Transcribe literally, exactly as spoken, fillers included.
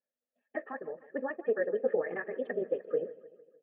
If possible, reply to paper the week before and after each of these dates, please.